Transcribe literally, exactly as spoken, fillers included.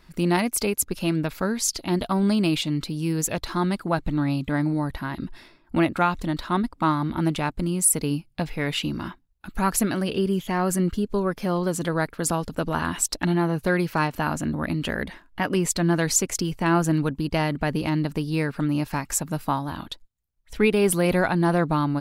the United States became the first and only nation to use atomic weaponry during wartime, when it dropped an atomic bomb on the Japanese city of Hiroshima. Approximately eighty thousand people were killed as a direct result of the blast, and another thirty-five thousand were injured. At least another sixty thousand would be dead by the end of the year from the effects of the fallout. Three days later, another bomb was